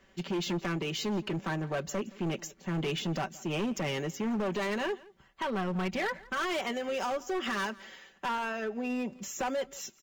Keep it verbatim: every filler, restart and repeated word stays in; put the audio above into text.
Education Foundation. You can find the website, phoenix foundation dot c a. Diana's here. Hello, Diana. Hello, my dear. Hi, and then we also have, uh, we Summit